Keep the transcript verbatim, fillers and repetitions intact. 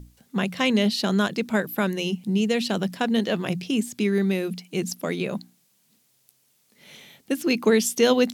My kindness shall not depart from thee, neither shall the covenant of my peace be removed. It's for you. This week, we're still with